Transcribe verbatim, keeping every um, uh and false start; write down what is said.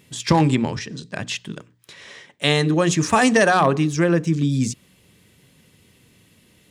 strong emotions attached to them. And once you find that out, it's relatively easy.